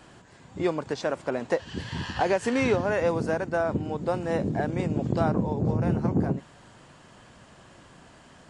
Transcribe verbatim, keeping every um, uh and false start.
iyo marti sharaf kaleente agaasimihii hore ee wasaaradda mudane Amiin Mukhtaar oo ugu horeen halkan